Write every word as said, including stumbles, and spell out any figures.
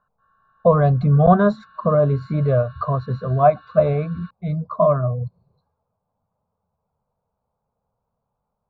"Aurantimonas coralicida" causes a white plague in corals.